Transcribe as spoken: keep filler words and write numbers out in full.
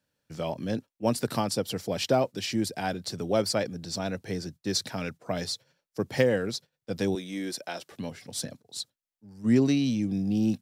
development. Once the concepts are fleshed out, the shoe is added to the website and the designer pays a discounted price for pairs that they will use as promotional samples. Really unique